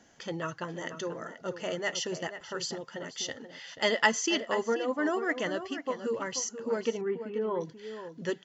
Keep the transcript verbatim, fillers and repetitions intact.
can knock on that door, okay, and that shows that personal connection. And I see it over and over and over again. The people who are who are getting revealed the